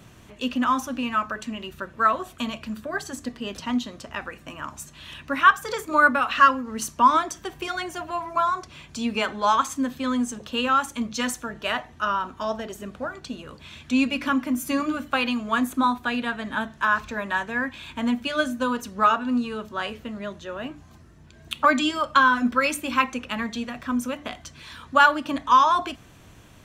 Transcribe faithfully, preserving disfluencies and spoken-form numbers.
It can also be an opportunity for growth, and it can force us to pay attention to everything else. Perhaps it is more about how we respond to the feelings of overwhelmed. Do you get lost in the feelings of chaos and just forget um, all that is important to you? Do you become consumed with fighting one small fight of an, uh, after another and then feel as though it's robbing you of life and real joy? Or do you uh, embrace the hectic energy that comes with it? While we can all be